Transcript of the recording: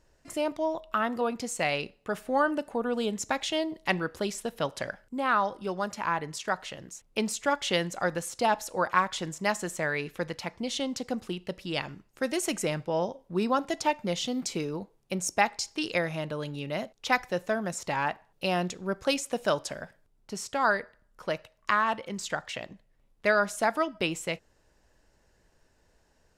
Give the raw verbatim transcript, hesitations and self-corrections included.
Example, I'm going to say, perform the quarterly inspection and replace the filter. Now you'll want to add instructions. Instructions are the steps or actions necessary for the technician to complete the P M. For this example, we want the technician to inspect the air handling unit, check the thermostat, and replace the filter. To start, click Add Instruction. There are several basic